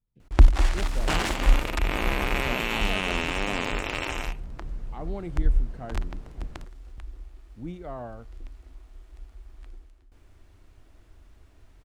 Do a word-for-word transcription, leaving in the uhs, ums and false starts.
I want to hear from Kyrie. We are